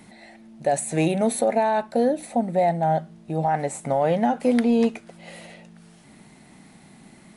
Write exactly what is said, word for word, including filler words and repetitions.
Das Venus-Orakel von Werner Johannes Neuner gelegt.